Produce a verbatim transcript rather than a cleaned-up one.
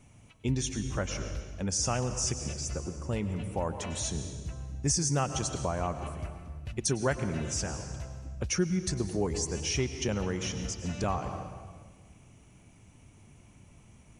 industry pressure, and a silent sickness that would claim him far too soon. This is not just a biography. It's a reckoning with sound, a tribute to the voice that shaped generations and died